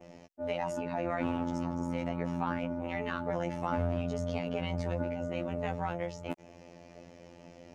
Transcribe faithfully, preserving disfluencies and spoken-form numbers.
They ask you how you are, you just have to say that you're fine when you're not really fine, but you just can't get into it because they would never understand.